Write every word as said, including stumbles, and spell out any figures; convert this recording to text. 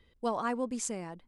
Well, I will be sad.